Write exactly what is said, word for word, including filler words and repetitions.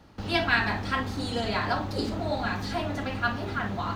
เรียกมาแบบทันทีเลยอะแล้วกี่ชั่วโมงอะใครมันจะไปทำให้ทันวะ